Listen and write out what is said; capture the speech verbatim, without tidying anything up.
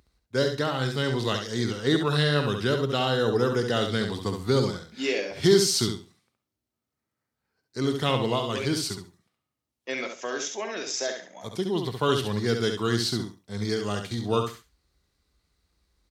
that guy, his name was like either Abraham or Jebediah or whatever that guy's name was, the villain. Yeah. His suit. It looked kind of a lot like his suit. In the first one or the second one? I think it was the first one. He had that gray suit, and he had like he worked